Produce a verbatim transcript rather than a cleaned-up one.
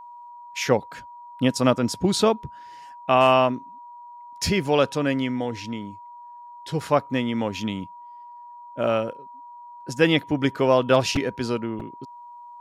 šok. Něco na ten způsob. A ty vole, to není možný. To fakt není možný. Uh, Zdeněk publikoval další epizodu